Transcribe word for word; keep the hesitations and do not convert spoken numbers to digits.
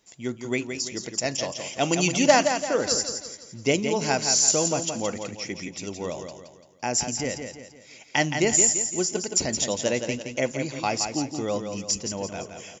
your greatness, your potential. And when you do that first, then you will have so much more to contribute to the world, as he did. And this was the potential that I think every high school girl needs to know about.